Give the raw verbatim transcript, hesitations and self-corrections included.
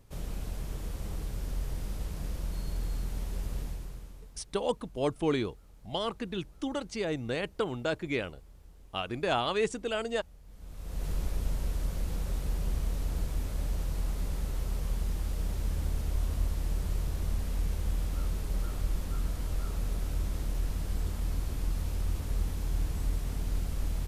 Stock portfolio മാർക്കറ്റിൽ തുടർച്ചയായി നേട്ടം ഉണ്ടാക്കുകയാണ്. അതിന്റെ ആവേശത്തിലാണ് ഞാൻ.